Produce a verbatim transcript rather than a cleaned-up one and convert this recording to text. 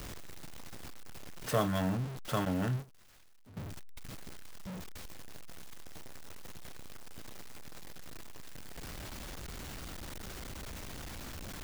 Tamam. Tamam.